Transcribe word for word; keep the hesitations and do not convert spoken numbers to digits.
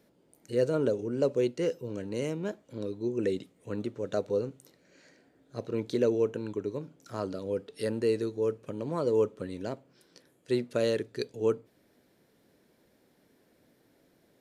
எதுவும் இல்லை, உள்ளே போயிட்டு உங்கள் நேமை உங்கள் கூகுள் ஐடி ஒண்டி போட்டால் போதும். அப்புறம் கீழே ஓட்டுன்னு கொடுக்கும், ஆள் தான் ஓட். எந்த இதுக்கு ஓட் பண்ணமோ அதை ஓட் பண்ணிடலாம். Free ஃபயருக்கு vote